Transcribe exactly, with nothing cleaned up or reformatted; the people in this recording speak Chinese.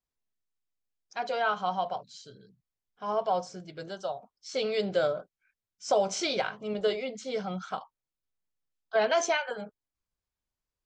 那就要好好保持，好好保持你们这种幸运的手气呀、你们的运气很好。对啊，那现在的